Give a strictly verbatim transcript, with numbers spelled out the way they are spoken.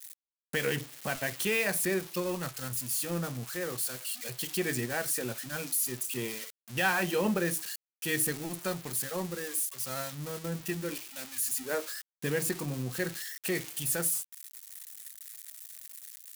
Pero ¿y para qué hacer toda una transición a mujer? O sea, ¿a qué quieres llegar? Si a la final, si es que ya hay hombres que se gustan por ser hombres, o sea, no, no entiendo el, la necesidad de verse como mujer, que quizás